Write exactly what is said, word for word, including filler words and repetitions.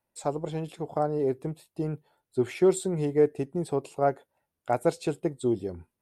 салбар шинжлэх ухааны эрдэмтдийн зөвшөөрсөн хийгээд тэдний судалгааг газарчилдаг зүйл юм.